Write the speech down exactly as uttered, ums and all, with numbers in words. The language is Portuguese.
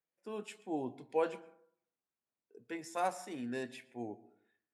Tu, tipo, tu pode pensar assim, né? Tipo,